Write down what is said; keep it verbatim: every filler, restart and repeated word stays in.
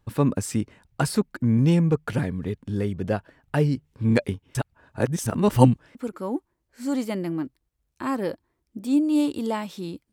ꯃꯐꯝ ꯑꯁꯤ ꯑꯁꯨꯛ ꯅꯦꯝꯕ ꯀ꯭ꯔꯥꯏꯝ ꯔꯦꯠ ꯂꯩꯕꯗ ꯑꯩ ꯉꯛꯏ꯫ ꯃꯐꯝ ꯐोरखौ जुरिजेनदोंमोन आरो दीन-ए-इलाही